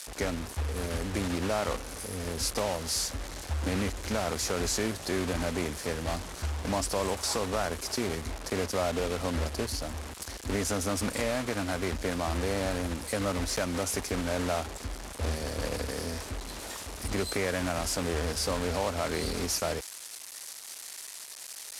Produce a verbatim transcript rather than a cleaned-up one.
Bilar stals med nycklar och kördes ut ur den här bilfirman. Och man stal också verktyg till ett värde över hundratusen. Det visar sig att den som äger den här bilfirman, det är en, en av de kändaste kriminella eh, grupperingarna som vi, som vi har här i, i Sverige.